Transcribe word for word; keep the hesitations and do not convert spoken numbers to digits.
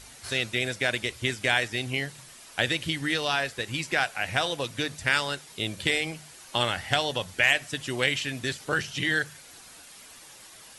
saying Dana's got to get his guys in here. I think he realized that he's got a hell of a good talent in King on a hell of a bad situation this first year.